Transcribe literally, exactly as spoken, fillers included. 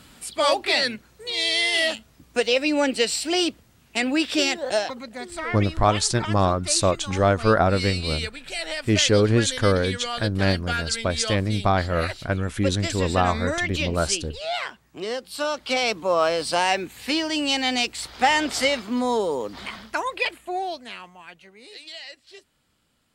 Spoken. But everyone's asleep, and we can't... Uh... When the Protestant mobs sought to drive her out of England, he showed his courage and manliness by standing by her and refusing to allow her to be molested. It's okay, boys. I'm feeling in an expansive mood. Don't get fooled now, Marjorie. Yeah, it's just...